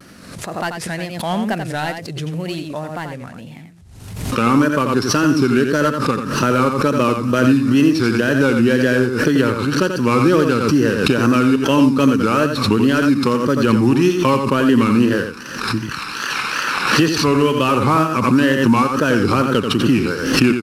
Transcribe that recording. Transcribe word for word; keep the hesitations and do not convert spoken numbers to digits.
पाकिस्तानी कौम का मिजाज जमहूरी और पार्लिमानी है। काम है पाकिस्तान से लेकर अब तक हालात का बारीकी से जायजा लिया जाए तो यह हकीकत वाज़ेह हो जाती है कि हमारी कौम का मिजाज बुनियादी तौर पर जमहूरी और पार्लिमानी है, जिस पर वो बारहा अपने एतमाद का इजहार कर चुकी है।